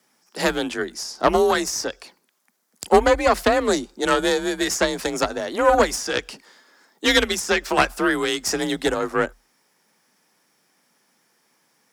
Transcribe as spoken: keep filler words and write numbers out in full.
have injuries. I'm always sick. Or maybe our family, you know, they're, they're, they're saying things like that. You're always sick. You're going to be sick for like three weeks and then you get over it.